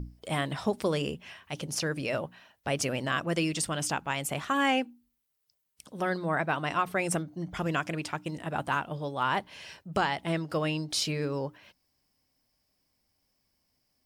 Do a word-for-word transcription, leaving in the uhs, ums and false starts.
And hopefully I can serve you by doing that. Whether you just want to stop by and say hi, learn more about my offerings. I'm probably not going to be talking about that a whole lot, but I am going to